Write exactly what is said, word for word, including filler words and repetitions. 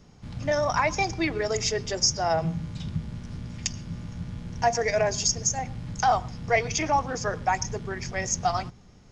You know, I think we really should just, um... I forget what I was just gonna say. Oh, right, we should all revert back to the British way of spelling.